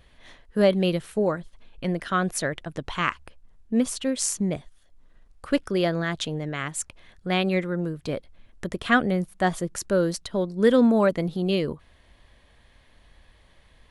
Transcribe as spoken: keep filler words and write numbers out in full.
who had made a fourth in the concert of the pack, Mister Smith. Quickly unlatching the mask, Lanyard removed it, but the countenance thus exposed told little more than he knew.